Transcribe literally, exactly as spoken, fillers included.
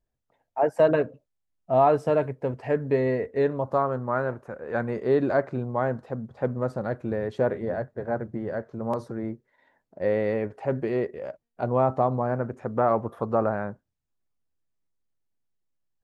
عايز اسالك اه عايز اسالك انت بتحب ايه المطاعم المعينه بت... يعني ايه الاكل المعين بتحب بتحب مثلا اكل شرقي، اكل غربي، اكل مصري؟ إيه بتحب ايه انواع طعام معينه بتحبها او بتفضلها يعني؟